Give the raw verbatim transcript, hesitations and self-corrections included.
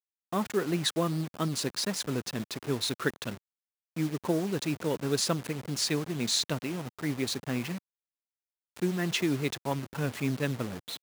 After at least one unsuccessful attempt to kill Sir Crichton, you recall that he thought there was something concealed in his study on a previous occasion? Fu Manchu hit upon the perfumed envelopes.